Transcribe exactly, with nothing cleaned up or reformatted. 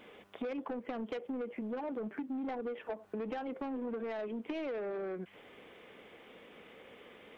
qui elle concerne quatre mille étudiants, dont plus de mille Ardéchois. Le dernier point que je voudrais ajouter, euh,